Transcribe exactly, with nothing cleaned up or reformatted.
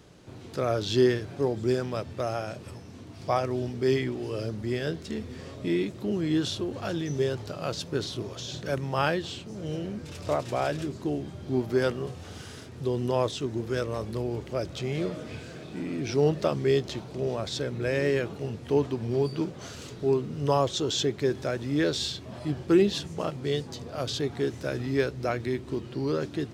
trazer problema pra, para o meio ambiente e, com isso, alimenta as pessoas. É mais um trabalho que o governo do nosso governador Ratinho, e juntamente com a Assembleia, com todo mundo, o, nossas secretarias e principalmente a Secretaria da Agricultura, que